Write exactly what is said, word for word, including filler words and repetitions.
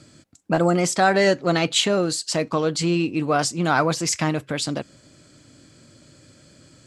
But when I started, when I chose psychology, it was, you know, I was this kind of person that